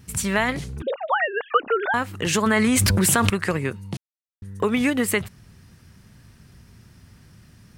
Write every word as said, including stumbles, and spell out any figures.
festival, journaliste ou simple curieux. Au milieu de cette